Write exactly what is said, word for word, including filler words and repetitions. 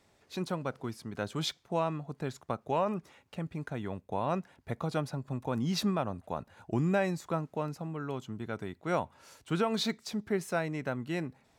신청받고 있습니다. 조식 포함 호텔 숙박권, 캠핑카 이용권, 백화점 상품권 이십만 원권, 온라인 수강권 선물로 준비가 돼 있고요. 조정식 친필 사인이 담긴